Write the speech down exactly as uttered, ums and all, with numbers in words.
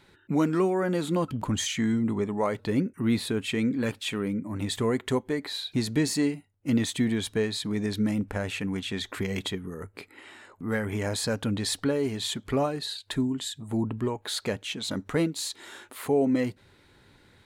When Lauren is not consumed with writing, researching, lecturing on historic topics, he's busy in his studio space with his main passion, which is creative work, where he has set on display his supplies, tools, woodblocks, sketches and prints for making